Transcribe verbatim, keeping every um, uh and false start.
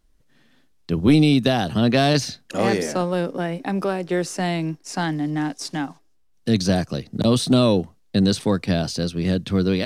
Do we need that, huh, guys? Oh, absolutely. Yeah. I'm glad you're saying sun and not snow. Exactly. No snow in this forecast as we head toward the week.